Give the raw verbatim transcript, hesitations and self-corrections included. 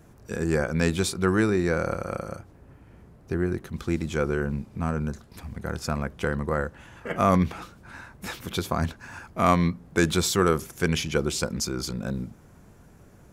Uh, yeah, and they just, they're really, uh, they really complete each other, and not in a, oh my God, it sounded like Jerry Maguire, um, which is fine. Um, they just sort of finish each other's sentences, and, and